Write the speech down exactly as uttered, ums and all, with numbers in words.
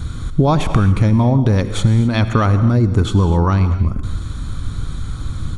Washburn came on deck soon after I had made this little arrangement.